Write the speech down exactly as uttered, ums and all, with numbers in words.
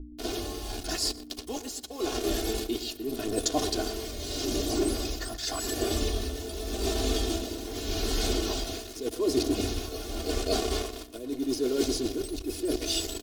Was? Wo ist Olaf? Ich will meine Tochter. Komm schon. Sei vorsichtig. Einige dieser Leute sind wirklich gefährlich.